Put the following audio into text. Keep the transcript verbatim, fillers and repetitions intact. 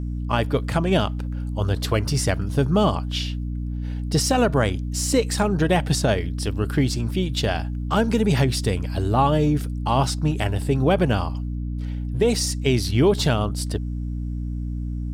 I've got coming up on the twenty-seventh of March. To celebrate six hundred episodes of Recruiting Future, I'm going to be hosting a live Ask Me Anything webinar. This is your chance to